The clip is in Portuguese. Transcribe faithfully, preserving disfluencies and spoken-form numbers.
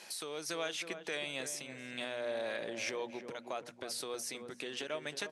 pessoas eu acho que tem, assim, é, jogo para quatro pessoas, assim, porque geralmente é